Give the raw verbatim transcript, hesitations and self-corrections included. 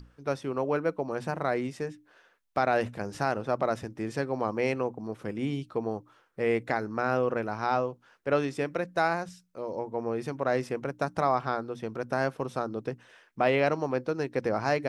Entonces, si uno vuelve como a esas raíces para descansar, o sea, para sentirse como ameno, como feliz, como eh, calmado, relajado. Pero si siempre estás, o, o como dicen por ahí, siempre estás trabajando, siempre estás esforzándote, va a llegar un momento en el que te vas a desgastar